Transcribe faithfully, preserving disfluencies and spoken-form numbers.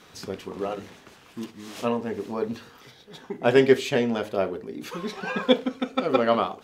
Switch would run. Mm-mm. I don't think it would. I think if Shane left, I would leave. I'd be like, I'm out.